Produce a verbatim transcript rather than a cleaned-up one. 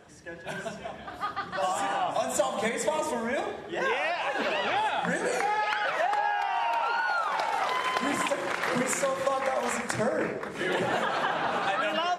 Sketches. Wow. Unsolved case files for real? Yeah. Yeah. yeah. Really? Yeah. We, so, we so thought that was a turd. I know.